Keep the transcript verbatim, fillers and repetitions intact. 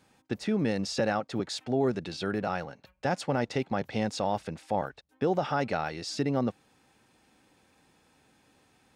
The two men set out to explore the deserted island. That's when I take my pants off and fart. Bill the high guy is sitting on the